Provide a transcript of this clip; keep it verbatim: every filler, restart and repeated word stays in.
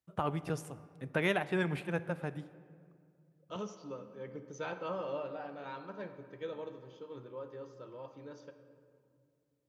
انت عبيط يا اسطى، انت جاي لي عشان المشكله التافهه دي. اصلا يعني كنت ساعات اه اه لا انا عامه كنت كده برضه في الشغل دلوقتي يا اسطى، اللي هو في ناس